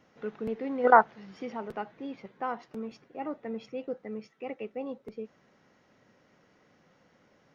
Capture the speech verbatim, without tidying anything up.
võib kuni tunni ulatuses sisaldada aktiivset taastumist, jalutamist, liigutamist, kergeid venitusi.